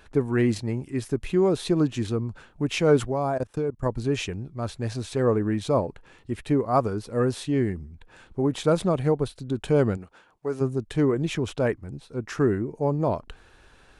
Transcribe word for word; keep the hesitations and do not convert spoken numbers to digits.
The reasoning is the pure syllogism which shows why a third proposition must necessarily result if two others are assumed, but which does not help us to determine whether the two initial statements are true or not.